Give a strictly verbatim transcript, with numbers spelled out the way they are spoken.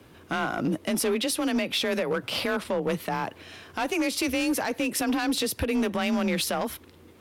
Um, and so we just want to make sure that we're careful with that. I think there's two things. I think sometimes just putting the blame on yourself